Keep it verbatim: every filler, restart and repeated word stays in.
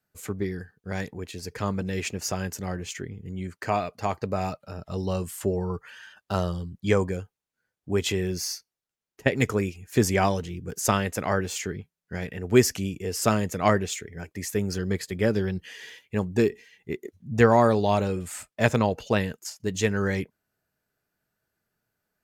for beer, right? Which is a combination of science and artistry. And you've ca- talked about uh, a love for um, yoga, which is technically physiology, but science and artistry, right? And whiskey is science and artistry. Like these things are mixed together. And, you know, the, it, there are a lot of ethanol plants that generate